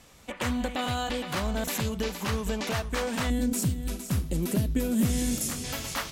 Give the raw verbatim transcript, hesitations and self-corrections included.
In the party, gonna feel the groove and clap your hands, and clap your hands.